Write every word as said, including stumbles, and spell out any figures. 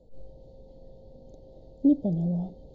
не поняла